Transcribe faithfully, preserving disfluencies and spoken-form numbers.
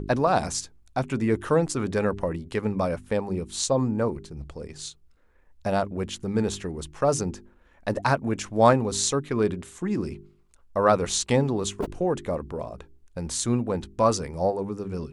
At last, after the occurrence of a dinner party given by a family of some note in the place, and at which the minister was present, and at which wine was circulated freely, a rather scandalous report got abroad, and soon went buzzing all over the village.